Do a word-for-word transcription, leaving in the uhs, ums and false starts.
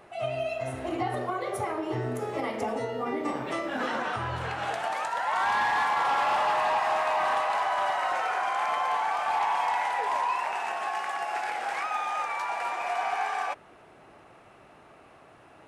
If he doesn't want to tell me, then I don't want to know.